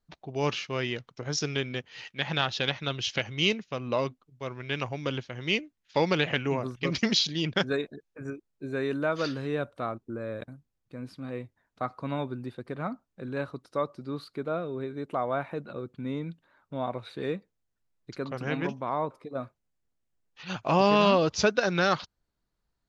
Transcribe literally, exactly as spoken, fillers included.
كبار شوية. كنت بحس ان ان ان احنا عشان احنا مش فاهمين، فاللي اكبر مننا هم اللي فاهمين، فهم اللي يحلوها، لكن بالظبط. دي مش لينا. زي ز- زي اللعبة اللي هي بتاع ال... كان اسمها ايه؟ بتاع القنابل دي، فاكرها؟ اللي هي كنت تقعد تدوس كده وهي يطلع واحد او اتنين وما اعرفش ايه، اللي كانت بتبقى قنابل. مربعات كده. فاكرها؟ اه تصدق ان انا